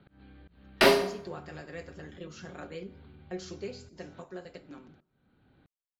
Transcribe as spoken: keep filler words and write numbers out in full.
Està situat a la dreta del riu Serradell, al sud-est del poble d'aquest nom.